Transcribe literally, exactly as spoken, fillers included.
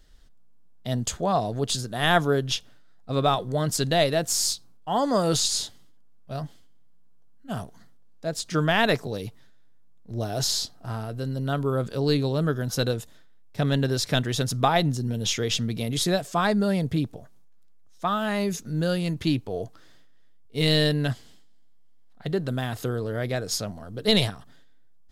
twelve, which is an average of about once a day. That's almost, well, no, that's dramatically less uh, than the number of illegal immigrants that have come into this country since Biden's administration began. Do you see that? Five million people. Five million people in, I did the math earlier. I got it somewhere. But anyhow,